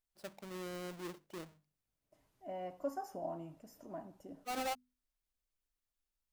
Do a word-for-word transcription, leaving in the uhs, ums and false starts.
non so come dirti. Eh, cosa suoni? Che strumenti?